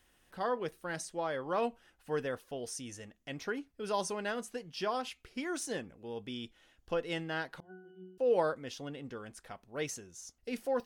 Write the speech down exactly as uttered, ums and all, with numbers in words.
car with Francois Hérault for their full season entry. It was also announced that Josh Pearson will be put in that car for Michelin Endurance Cup races. A fourth